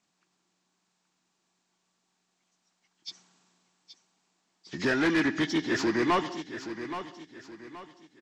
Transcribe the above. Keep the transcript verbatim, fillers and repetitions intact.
Again, let me repeat it. If we do not, if we do not, if we do not,